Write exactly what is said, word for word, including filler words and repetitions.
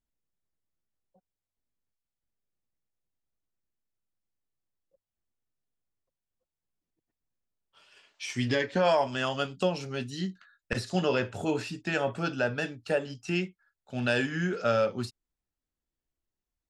Je suis d'accord, mais en même temps, je me dis, est-ce qu'on aurait profité un peu de la même qualité qu'on a eue euh, au